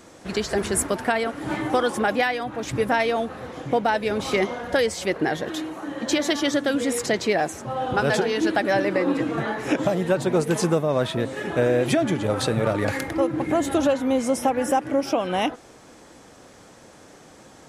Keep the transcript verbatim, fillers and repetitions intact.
Gdzieś tam się spotkają, porozmawiają, pośpiewają, pobawią się. To jest świetna rzecz. I cieszę się, że to już jest trzeci raz. Mam dlaczego? nadzieję, że tak dalej będzie. Pani dlaczego zdecydowała się e, wziąć udział w senioraliach? To po prostu, żeśmy zostały zaproszone.